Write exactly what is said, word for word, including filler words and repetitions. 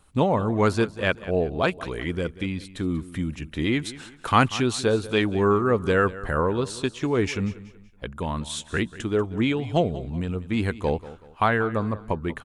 Nor was it at all likely that these two fugitives, conscious as they were of their perilous situation, had gone straight to their real home in a vehicle hired on the public